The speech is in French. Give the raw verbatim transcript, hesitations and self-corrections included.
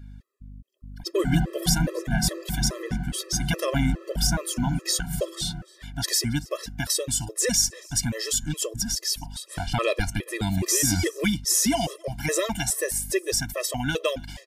C'est pas huit pour cent de la population qui fait cent mille et plus, c'est quatre-vingt pour cent du monde qui se force. Parce que c'est huit personnes sur dix, parce qu'il y en a juste une sur dix qui se force. Ça change la perspective. Si, oui, si on, on présente la statistique de cette façon-là, donc